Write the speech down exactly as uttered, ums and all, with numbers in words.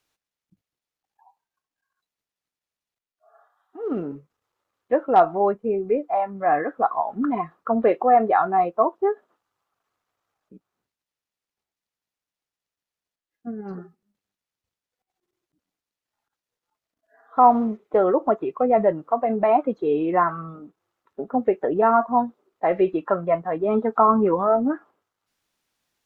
Ừm, rất là vui khi biết em là rất là ổn nè. Công việc của em dạo này tốt chứ? Ừm, Không, từ lúc mà chị có gia đình, có em bé thì chị làm công việc tự do thôi. Tại vì chị cần dành thời gian cho con nhiều hơn á.